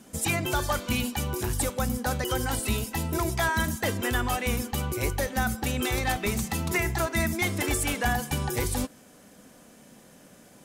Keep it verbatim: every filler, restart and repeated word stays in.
Siento por ti, nació cuando te conocí. Nunca antes me enamoré, esta es la primera vez. Dentro de mi felicidad es un